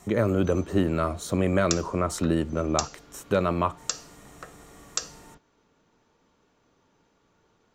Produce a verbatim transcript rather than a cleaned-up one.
Ännu den pina som i människornas liv den lagt, denna makt